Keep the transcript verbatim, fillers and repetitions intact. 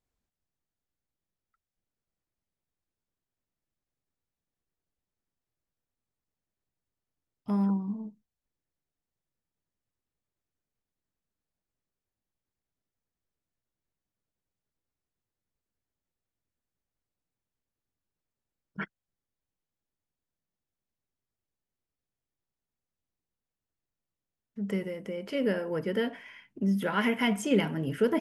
哦，对对对，这个我觉得嗯主要还是看剂量嘛。你说的